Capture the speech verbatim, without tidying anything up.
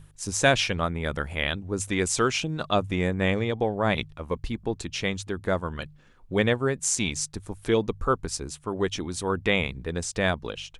Secession, on the other hand, was the assertion of the inalienable right of a people to change their government whenever it ceased to fulfill the purposes for which it was ordained and established.